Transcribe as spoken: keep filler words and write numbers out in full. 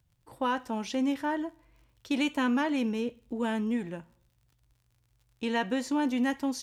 croient en général qu'il est un mal-aimé ou un nul. Il a besoin d'une attention